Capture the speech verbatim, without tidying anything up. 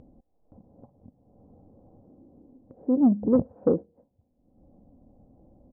Фильм плюс шесть.